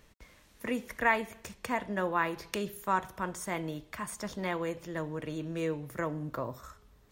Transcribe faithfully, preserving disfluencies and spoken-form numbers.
Frithgraig Cernywaidd, Geuffordd Pontsenni, Castell Newydd Lowri, Myw, Frowngoch.